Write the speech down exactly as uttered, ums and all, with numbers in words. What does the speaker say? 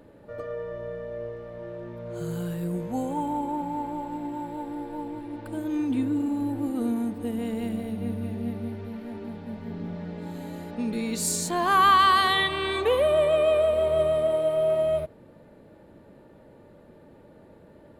Beside me,